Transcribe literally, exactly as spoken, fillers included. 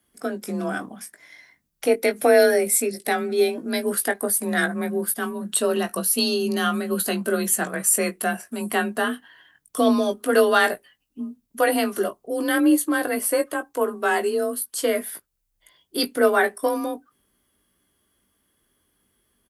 Continuamos. ¿Qué te puedo decir también? Me gusta cocinar, me gusta mucho la cocina, me gusta improvisar recetas, me encanta como probar, por ejemplo, una misma receta por varios chefs y probar cómo